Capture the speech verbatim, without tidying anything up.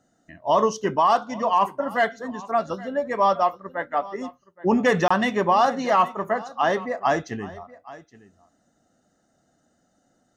और उसके बाद की जो आफ्टर फैक्ट्स हैं, जिस तरह ज़लज़ले के बाद आफ्टर फैक्ट आती, उनके जाने के बाद ये आफ्टर फैक्ट्स आए पे आए चले जाते।